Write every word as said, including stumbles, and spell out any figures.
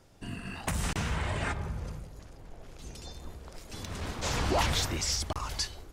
Watch this spot.